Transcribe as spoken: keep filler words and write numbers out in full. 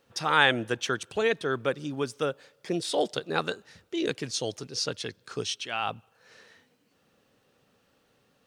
time the church planter, but he was the consultant. Now, the, being a consultant is such a cush job.